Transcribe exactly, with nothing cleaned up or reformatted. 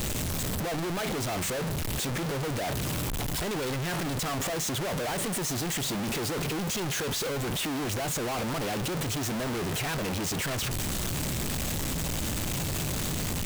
Well, your mic was on, Fred, so people heard that. Anyway, it happened to Tom Price as well, but I think this is interesting because, look, eighteen trips over two years, that's a lot of money. I get that he's a member of the cabinet, he's a transfer...